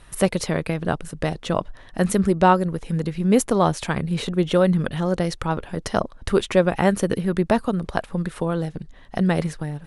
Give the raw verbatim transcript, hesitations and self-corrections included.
The secretary gave it up as a bad job, and simply bargained with him that if he missed the last train, he should rejoin him at Halliday's private hotel, to which Trevor answered that he would be back on the platform before eleven, and made his way out of